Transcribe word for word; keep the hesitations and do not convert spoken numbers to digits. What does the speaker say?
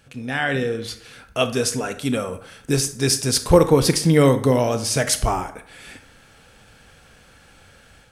narratives of this, like, you know, this this this quote unquote sixteen year old girl as a sex pot.